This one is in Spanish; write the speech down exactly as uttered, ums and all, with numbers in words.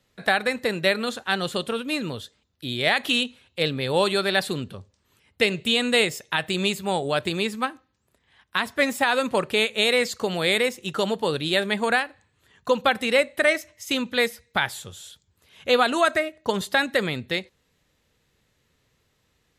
tratar de entendernos a nosotros mismos. Y he aquí el meollo del asunto. ¿Te entiendes a ti mismo o a ti misma? ¿Has pensado en por qué eres como eres y cómo podrías mejorar? Compartiré tres simples pasos. Evalúate constantemente